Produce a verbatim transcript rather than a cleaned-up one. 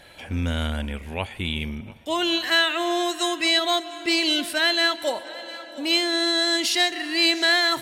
الرحمن الرحيم قل أعوذ برب الفلق من شر ما